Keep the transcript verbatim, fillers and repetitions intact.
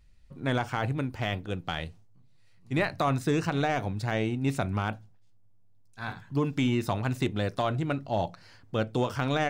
ในราคาที่มันแพงเกินไปทีเนี้ยตอนซื้อคันแรกผมใช้นิสสันมาร์ทรุ่นปีสองพันสิบเลยตอนที่มันออกเปิดตัวครั้งแรก